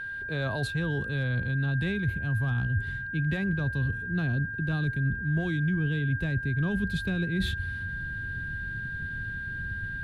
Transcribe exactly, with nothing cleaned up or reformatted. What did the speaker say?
uh, als heel uh, nadelig ervaren. Ik denk dat er nou ja, dadelijk een mooie nieuwe realiteit tegenover te stellen is.